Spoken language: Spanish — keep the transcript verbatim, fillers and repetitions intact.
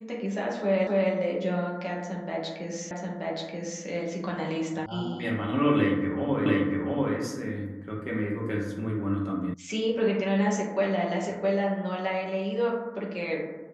Quizás fue fue el de John Katzenbachkis Katzenbachkis, el psicoanalista, Mi y hermano lo leyó, leyó ese, creo que me dijo que es muy bueno también. sí, porque tiene una secuela. La secuela no la he leído porque